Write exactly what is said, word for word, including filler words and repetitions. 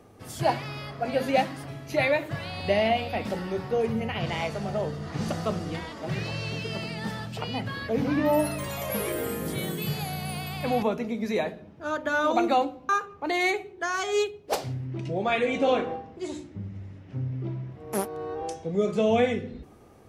Chà, bắn kiểu gì anh? Chị anh ấy. Đây, anh phải cầm ngược cơ như thế này này, xong rồi chọc cầm gì ấy. Đó, bắn này, đấy mới vô. Em overthinking cái gì ấy? Ờ, đâu? Có bắn không? À, bắn đi. Đây. Bố mày nó đi thôi. Cầm ngược rồi.